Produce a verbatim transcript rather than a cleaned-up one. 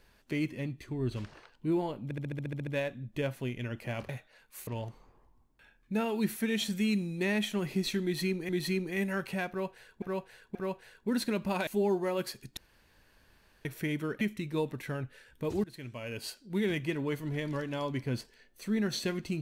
faith and tourism. We want that definitely in our cap. Now that we finished the National History Museum and Museum in our capital, we're just gonna buy four relics. Favor fifty gold per turn, but we're just gonna buy this. We're gonna get away from him right now because three hundred seventeen